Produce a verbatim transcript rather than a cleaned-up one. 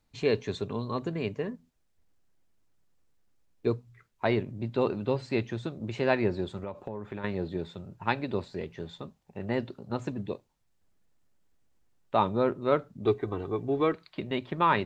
şey açıyorsun. Onun adı neydi? Yok. Hayır. Bir do- dosya açıyorsun. Bir şeyler yazıyorsun. Rapor falan yazıyorsun. Hangi dosya açıyorsun? E, ne nasıl bir do- Tamam, Word, Word dokümanı. Bu Word ki- ne, kime ait